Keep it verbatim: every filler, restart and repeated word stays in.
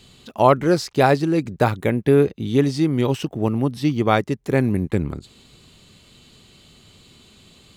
آرڈرَس کیٛازِ لٔگۍ دہہ گنٛٹہٕ ییٚلہِ زِ مےٚ اوسُکھ وونمُت زِ یہِ واتہِ ترٛٮ۪ن مِنٹَن منٛز۔